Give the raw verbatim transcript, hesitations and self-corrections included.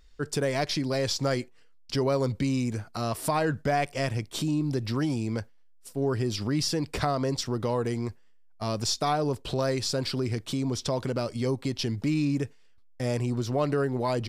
today, actually last night, Joel Embiid uh, fired back at Hakeem the Dream for his recent comments regarding uh, the style of play. Essentially, Hakeem was talking about Jokic and Embiid, and he was wondering why